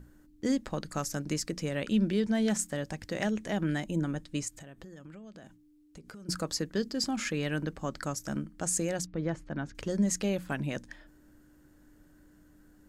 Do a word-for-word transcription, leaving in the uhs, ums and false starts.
I podcasten diskuterar inbjudna gäster ett aktuellt ämne inom ett visst terapiområde. Det kunskapsutbyte som sker under podcasten baseras på gästernas kliniska erfarenhet